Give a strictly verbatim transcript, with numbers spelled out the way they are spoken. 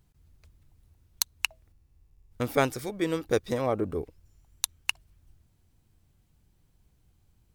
Mfrantsefo binom pɛ pii wɔ dodow.